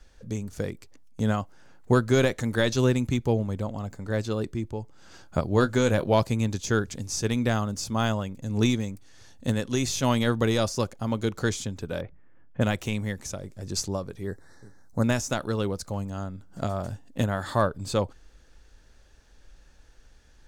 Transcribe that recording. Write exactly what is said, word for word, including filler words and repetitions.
being fake. You know, we're good at congratulating people when we don't want to congratulate people. Uh, we're good at walking into church and sitting down and smiling and leaving and at least showing everybody else, look, I'm a good Christian today. And I came here because I, I just love it here. When that's not really what's going on uh, in our heart. And so